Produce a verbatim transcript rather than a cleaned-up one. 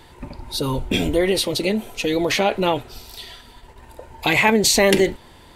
So there it is once again. Show you one more shot. Now, I haven't sanded